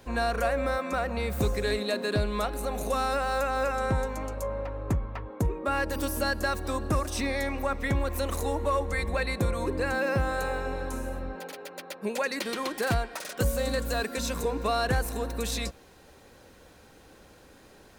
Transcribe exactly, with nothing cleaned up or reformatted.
ناڕای مەمانی فکرەی لە دەرەن مەغزم خوان بعد تو صدفت و برچیم و پیم وتن خوبه و بید ولی درودن ولی درودن قصه لترکش خون پارس خودکشی